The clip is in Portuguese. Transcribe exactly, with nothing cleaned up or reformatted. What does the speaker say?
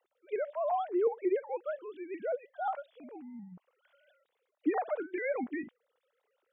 queria falar e eu queria contar, inclusive, já de cara, assim, queria fazer um vídeo.